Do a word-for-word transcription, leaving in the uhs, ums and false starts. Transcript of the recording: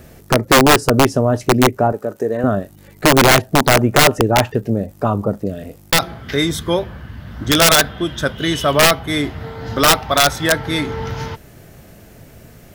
करते हुए सभी समाज के लिए कार्य करते रहना है, क्योंकि राजपूत आदिकाल से राष्ट्रहित में काम करते आए हैं। तेईस को जिला राजपूत क्षत्रिय सभा की ब्लॉक परासिया की